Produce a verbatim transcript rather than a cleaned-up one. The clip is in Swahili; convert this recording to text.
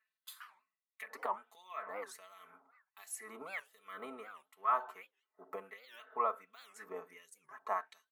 Katika mkoa wa Dar es Salaam, asilimia themanini ya watu wake hupendelea kula vibanzi vya viazi mbatata.